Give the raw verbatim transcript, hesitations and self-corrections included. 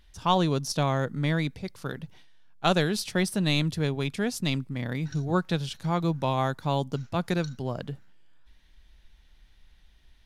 Hollywood star Mary Pickford. Others trace the name to a waitress named Mary who worked at a Chicago bar called the Bucket of Blood.